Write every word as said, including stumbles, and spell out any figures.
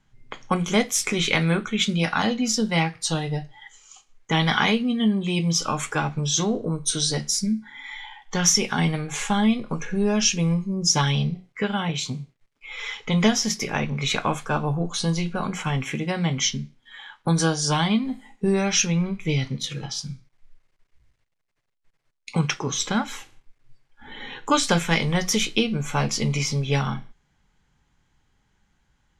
Und letztlich ermöglichen dir all diese Werkzeuge, deine eigenen Lebensaufgaben so umzusetzen, dass sie einem fein und höher schwingenden Sein gereichen. Denn das ist die eigentliche Aufgabe hochsensibler und feinfühliger Menschen, unser Sein höher schwingend werden zu lassen. Und Gustav? Gustav verändert sich ebenfalls in diesem Jahr.